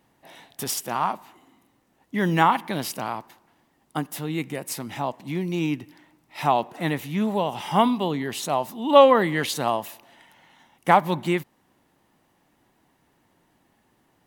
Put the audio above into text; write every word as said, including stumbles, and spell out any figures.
to stop. You're not going to stop until you get some help. You need help. And if you will humble yourself, lower yourself, God will give